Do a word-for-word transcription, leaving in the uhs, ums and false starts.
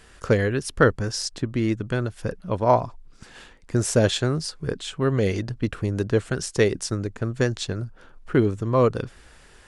declared its purpose to be the benefit of all. Concessions which were made between the different states in the convention prove the motive.